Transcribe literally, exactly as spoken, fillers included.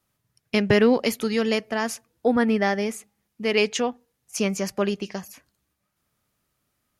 En Perú estudió Letras, Humanidades, Derecho, Ciencias Políticas.